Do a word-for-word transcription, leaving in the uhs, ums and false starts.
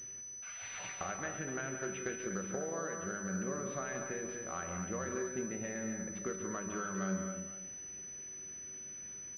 I've mentioned Manfred Spitzer before, a German neuroscientist. I enjoy listening to him. It's good for my German.